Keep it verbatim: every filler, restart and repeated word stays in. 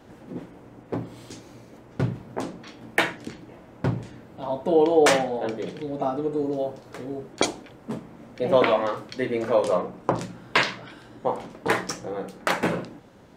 好堕落哦！我打这么堕落，可恶！拼凑装啊，力拼凑装。哇，等等。